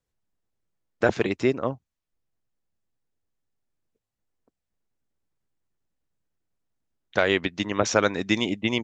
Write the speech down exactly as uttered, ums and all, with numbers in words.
ده فرقتين اه. طيب اديني مثلا، اديني اديني